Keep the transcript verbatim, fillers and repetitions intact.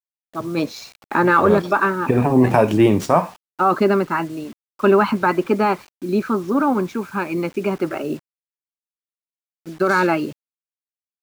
طب ماشي، انا اقول لك بقى كده احنا متعادلين صح؟ اه كده متعادلين، كل واحد بعد كده ليه فزوره ونشوف النتيجه هتبقى ايه. الدور عليا.